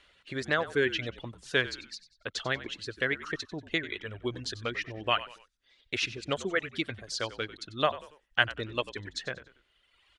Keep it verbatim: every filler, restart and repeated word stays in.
He was now verging upon the thirties, a time which is a very critical period in a woman's emotional life, if she has not already given herself over to love and been loved in return.